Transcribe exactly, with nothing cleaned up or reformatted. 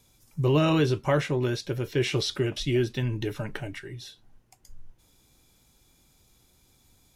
Below is a partial list of official scripts used in different countries.